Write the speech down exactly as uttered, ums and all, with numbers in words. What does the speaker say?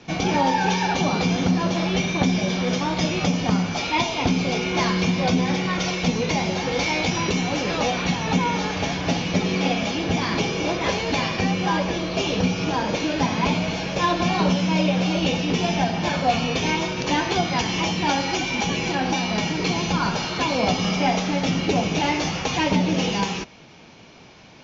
有牵着我们高德利控水是高德利的手，来感受一下我们哈根湖的球杆双头舞。点一下，鼓掌一下，跳进去，跳出来。小朋友们呢也可以直接的跳过湖杆，然后呢按照自己跳上的分钟号到我们的车顶点圈。大家注意了。